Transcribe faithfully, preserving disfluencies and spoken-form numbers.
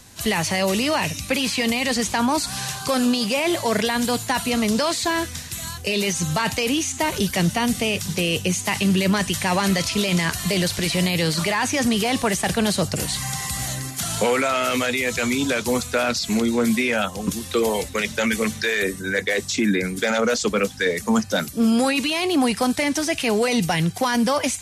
Plaza de Bolívar. Prisioneros, estamos con Miguel Orlando Tapia Mendoza. Él es baterista y cantante de esta emblemática banda chilena de Los Prisioneros. Gracias, Miguel, por estar con nosotros. Hola, María Camila, ¿cómo estás? Muy buen día, un gusto conectarme con ustedes desde acá de Chile. Un gran abrazo para ustedes, ¿cómo están? Muy bien y muy contentos de que vuelvan. ¿Cuándo